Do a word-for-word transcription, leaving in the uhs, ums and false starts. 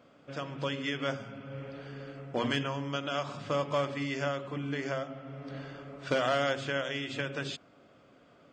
طيبة ومنهم من أخفق فيها كلها فعاش عيشة